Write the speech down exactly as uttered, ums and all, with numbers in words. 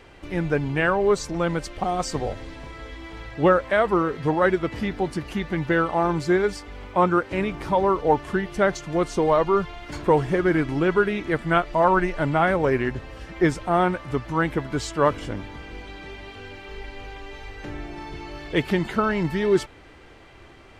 in the narrowest limits possible. Wherever the right of the people to keep and bear arms is, under any color or pretext whatsoever, prohibited liberty, if not already annihilated, is on the brink of destruction. A concurring view is